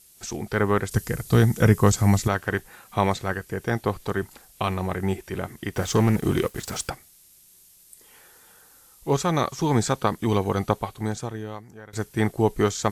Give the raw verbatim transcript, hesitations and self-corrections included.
Suun terveydestä kertoi erikoishammaslääkäri, hammaslääketieteen tohtori Anna-Mari Nihtilä Itä-Suomen yliopistosta. Osana Suomi sata juhlavuoden tapahtumien sarjaa järjestettiin Kuopiossa